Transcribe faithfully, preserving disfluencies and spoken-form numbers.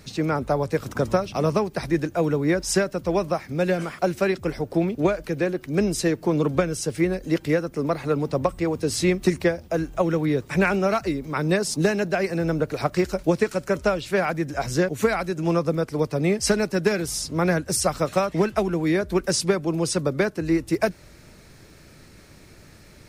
اجتماع نتاع وثيقة كرتاج على ضوء تحديد الأولويات ستتوضح ملامح الفريق الحكومي وكذلك من سيكون ربان السفينة لقيادة المرحلة المتبقية وتسييم تلك الأولويات. احنا عندنا رأي مع الناس، لا ندعي أن نملك الحقيقة. وثيقة كرتاج فيها عديد الأحزاب وفيها عديد المنظمات الوطنية، سنتدارس معناها الاستحقاقات والأولويات والأسباب والمسببات اللي تؤدي